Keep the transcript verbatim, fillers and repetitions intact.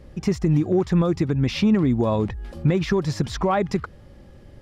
latest in the automotive and machinery world, make sure to subscribe to